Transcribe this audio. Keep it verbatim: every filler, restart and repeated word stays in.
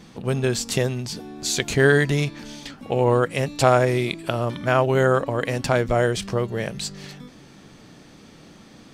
Windows ten's security or anti-malware um, or antivirus programs.